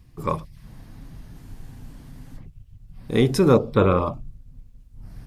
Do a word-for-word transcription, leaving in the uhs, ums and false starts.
か。え、いつだったら、